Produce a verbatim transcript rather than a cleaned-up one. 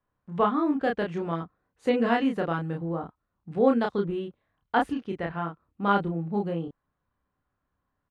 وہاں ان کا ترجمہ سنگھالی زبان میں ہوا وہ نقل بھی اصل کی طرح معدوم ہو گئیں۔